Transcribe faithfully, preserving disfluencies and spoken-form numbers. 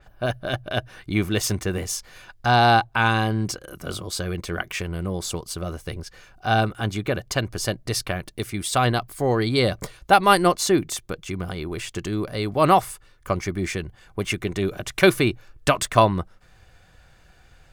you've listened to this. Uh, and there's also interaction and all sorts of other things. Um, and you get a ten percent discount if you sign up for a year. That might not suit, but you may wish to do a one-off contribution, which you can do at ko fi dot com